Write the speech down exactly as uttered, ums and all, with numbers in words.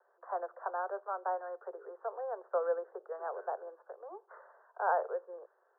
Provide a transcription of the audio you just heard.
kind of come out as non-binary pretty recently and still really figuring out what that means for me. Uh, it was neat.